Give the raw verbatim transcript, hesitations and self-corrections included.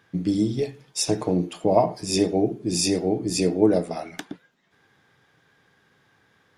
Bille, cinquante-trois, zéro zéro zéro Laval